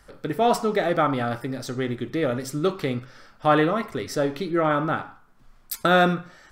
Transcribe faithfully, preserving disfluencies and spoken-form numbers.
But if Arsenal get Aubameyang, I think that's a really good deal, and it's looking highly likely. So keep your eye on that. Um,